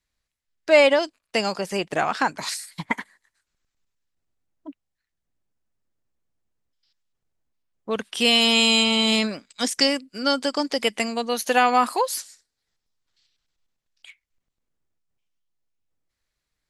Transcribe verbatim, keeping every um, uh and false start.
pero tengo que seguir trabajando. Porque es que no te conté que tengo dos trabajos.